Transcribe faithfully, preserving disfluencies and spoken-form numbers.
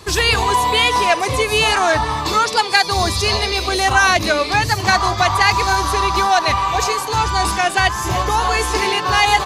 Чужие успехи мотивируют. В прошлом году сильными были радио, в этом году подтягиваются регионы. Очень сложно сказать, кто выстрелит на это.